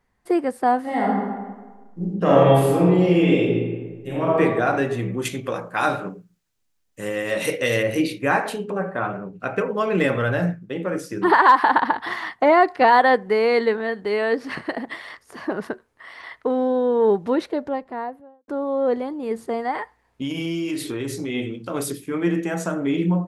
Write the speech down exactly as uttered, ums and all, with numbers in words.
Sei o que você tá vendo. Então, é um filme tem uma pegada de busca implacável, é, é Resgate Implacável. Até o nome lembra, né? Bem parecido. É a cara dele, meu Deus. O Busca Implacável do Liam Neeson, né? Isso, é esse mesmo. Então, esse filme ele tem essa mesma